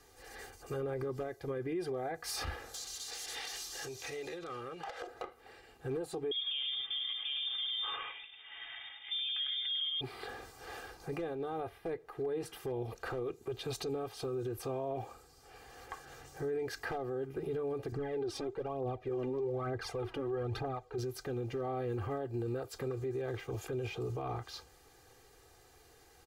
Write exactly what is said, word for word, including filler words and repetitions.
And then I go back to my beeswax and paint it on. And this will be, again, not a thick, wasteful coat, but just enough so that it's all, everything's covered. You don't want the grind to soak it all up. You want a little wax left over on top because it's going to dry and harden, and that's going to be the actual finish of the box.